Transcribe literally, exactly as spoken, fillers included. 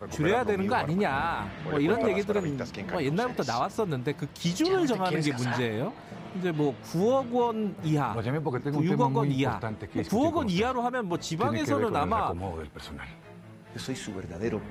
줄여야 되는 거 아니냐 뭐 이런 얘기들은 뭐 옛날부터 나왔었는데 그 기준을 정하는 게 문제예요. 이제 뭐 구억 원 이하, 육억 원 이하, 뭐 구억 원 이하로 하면 뭐 지방에서는 아마